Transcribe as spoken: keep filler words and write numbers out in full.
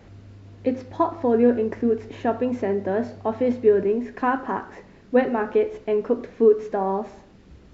its portfolio includes shopping centres office buildings car parks wet markets and cooked food stalls